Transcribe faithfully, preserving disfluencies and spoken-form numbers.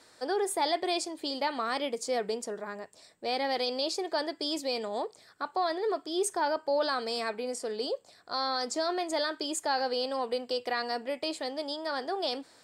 வந்து ஒரு செலிப்ரேஷன் ஃபீல்டாக மாறிடுச்சு அப்படின்னு சொல்கிறாங்க. வேறு வேறு நேஷனுக்கு வந்து பீஸ் வேணும், அப்போ வந்து நம்ம பீஸ்க்காக போகலாமே அப்படின்னு சொல்லி ஜெர்மன்ஸ் எல்லாம் பீஸ்க்காக வேணும் அப்படின்னு கேட்குறாங்க. பிரிட்டிஷ் வந்து நீங்கள் வந்து உங்கள் எம்